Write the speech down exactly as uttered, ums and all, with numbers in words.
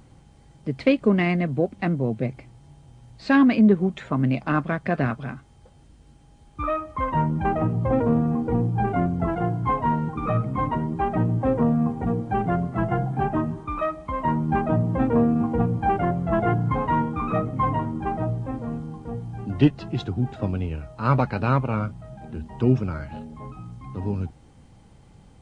De twee konijnen Bob en Bobek. Samen in de hoed van meneer Abracadabra. Dit is de hoed van meneer Abracadabra, de tovenaar. Er wonen